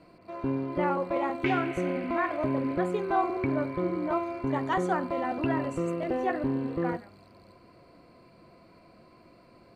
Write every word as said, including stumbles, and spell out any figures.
La operación, sin embargo, terminó siendo un rotundo fracaso ante la dura resistencia republicana.